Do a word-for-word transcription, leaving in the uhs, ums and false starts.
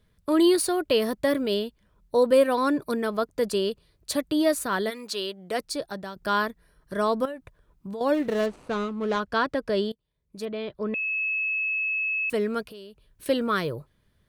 उणिवीह सौ टेहतरि में, ओबेरॉन उन वक़्ति जे छटीह सालनि जे डच अदाकारु रॉबर्ट वॉलडरज़ सां मुलाक़ात कई जॾहिं उन्हनि फ़िल्म खे फ़िल्मायो।